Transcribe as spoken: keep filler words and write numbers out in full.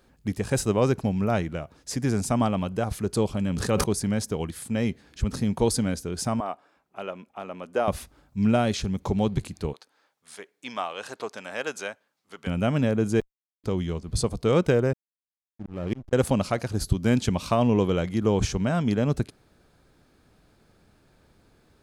להתייחס לדבר הזה כמו מלאי, סיטיזן שמה על המדף לצורך העניין, בתחילת כל סמסטר, או לפני שמתחילים כל סמסטר, היא שמה על, על המדף מלאי של מקומות בכיתות, ואם מערכת לא תנהל את זה, ובן אדם מנהל את זה, טעויות, ובסוף הטעויות האלה, להרים טלפון אחר כך לסטודנט שמכרנו לו ולהגיד לו, שומע, מילאנו את הכיתות,